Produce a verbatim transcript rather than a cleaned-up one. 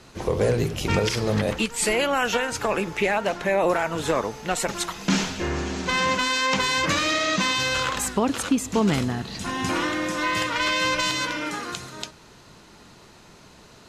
Veliki, mrzilo me. I cela ženska olimpijada peva u ranu zoru, na srpskom. Sportski spomenar.